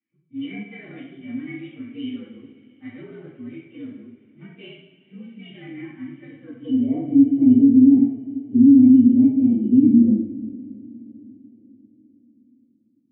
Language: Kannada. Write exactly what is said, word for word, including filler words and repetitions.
ನಿರಂತರವಾಗಿ ಗಮನವಿಟ್ಟುಕೊಂಡೇ ಇರೋದು, ಅನುಭವ ತೋರಿಸ್ತಿರೋದು, ಮತ್ತೆ ಸೂಚನೆಗಳನ್ನ ಅನುಸರಿಸೋಕೆ ನಿರಾಕರಿಸ್ತಾ ಇರೋದೆಲ್ಲ ತುಂಬಾನೇ ನಿರಾಸೆ ಆಗಿದೆ ನಮಗಂತೂ.